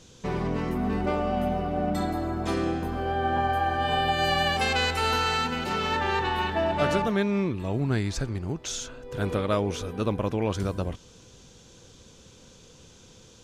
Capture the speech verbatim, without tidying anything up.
Exactament la una i set minuts, trenta graus de temperatura a la ciutat de Barcelona.